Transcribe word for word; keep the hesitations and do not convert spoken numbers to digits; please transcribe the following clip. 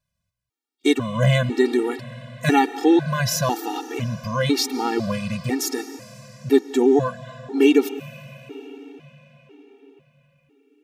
It rammed into it, and I pulled myself up and braced my weight against it. The door, made of